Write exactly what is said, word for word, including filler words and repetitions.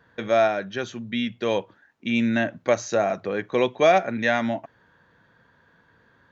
aveva già subito in passato. Eccolo qua, andiamo